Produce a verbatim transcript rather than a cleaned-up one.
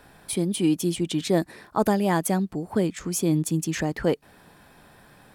选举继续执政，澳大利亚将不会出现经济衰退。